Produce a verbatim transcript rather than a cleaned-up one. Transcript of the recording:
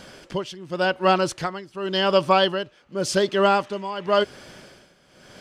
Pushing for that runner's coming through now, the favourite. Masika after My Bro.